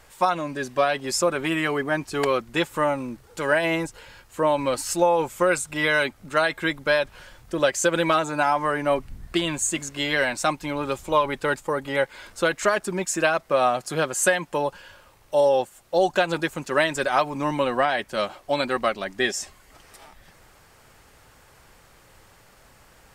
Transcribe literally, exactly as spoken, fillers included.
fun on this bike. You saw the video, we went to uh, different terrains, from a slow first gear, dry creek bed, to like seventy miles an hour, you know, pin six gear, and something a little flowy third fourth gear. So I tried to mix it up uh, to have a sample of all kinds of different terrains that I would normally ride uh, on a dirt bike like this.